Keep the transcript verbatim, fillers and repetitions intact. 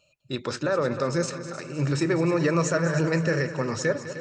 Y pues claro, entonces inclusive uno ya no sabe realmente reconocer